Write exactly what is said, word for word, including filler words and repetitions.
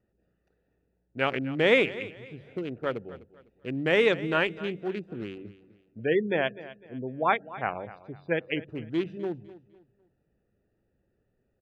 Now, in May, this is really incredible, in May of nineteen forty-three, they met in the White House to set a provisional